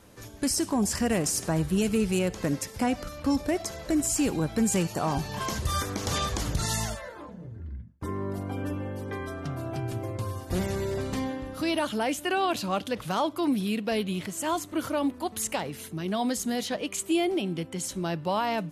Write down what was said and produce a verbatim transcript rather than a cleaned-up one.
Besoek ons gerus by w w w punt cape pulpit punt co punt za. Goeiedag luisteraars, hartlik welkom hier by die geselsprogram Kopskuif. My naam is Mirsha Eksteen en dit is vir my baie